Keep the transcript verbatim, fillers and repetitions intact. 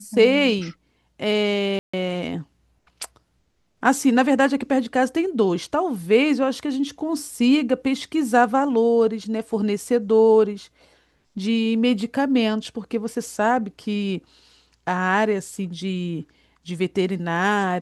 sei. É... Assim, na verdade, aqui perto de casa tem dois. Talvez eu acho que a gente consiga pesquisar valores, né, fornecedores de medicamentos, porque você sabe que a área assim de, de veterinária